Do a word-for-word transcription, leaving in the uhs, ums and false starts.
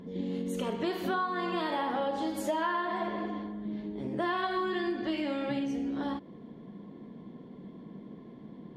Sky be falling and I hold you tight, and that wouldn't be a reason why.